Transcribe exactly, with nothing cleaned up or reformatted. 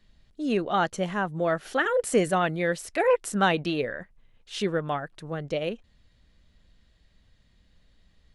"You ought to have more flounces on your skirts, my dear," she remarked one day.